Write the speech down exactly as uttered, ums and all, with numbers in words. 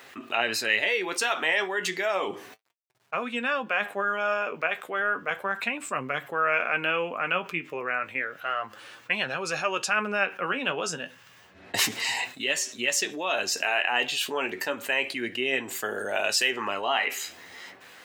I would say, hey, what's up, man? Where'd you go? Oh, you know, back where, uh, back where, back where I came from, back where I, I know, I know people around here. Um, man, that was a hell of a time in that arena, wasn't it? yes, yes, it was. I, I just wanted to come thank you again for uh, saving my life.